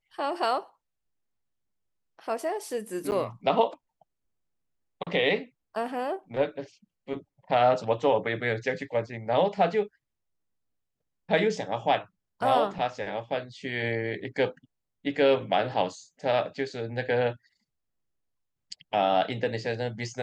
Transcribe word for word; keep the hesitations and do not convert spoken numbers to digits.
好好，好像狮子嗯，座。然后 OK，嗯哼。那不他怎么做我也没有这样去关心，然后他就他又想要换，然后嗯他想要换去一个一个蛮好，他就是那个啊、International Business